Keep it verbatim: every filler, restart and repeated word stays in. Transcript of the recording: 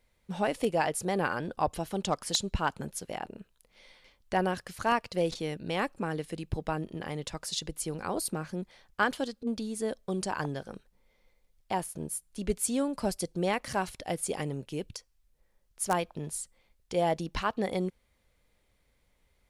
häufiger als Männer an, Opfer von toxischen Partnern zu werden. Danach gefragt, welche Merkmale für die Probanden eine toxische Beziehung ausmachen, antworteten diese unter anderem: Erstens, die Beziehung kostet mehr Kraft, als sie einem gibt. Zweitens, der die Partnerin